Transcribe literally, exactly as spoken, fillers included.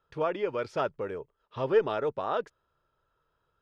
અઠવાડિયે વરસાદ પડ્યો. હવે મારો પાક